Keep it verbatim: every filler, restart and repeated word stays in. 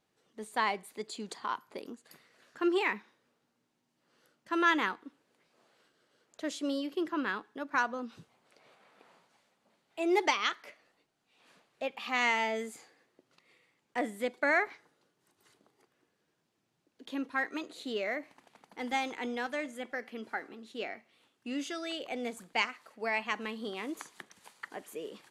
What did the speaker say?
besides the two top things. Come here. Come on out. Toshimi, you can come out, no problem. In the back, it has a zipper compartment here, and then another zipper compartment here. Usually in this back where I have my hands, let's see,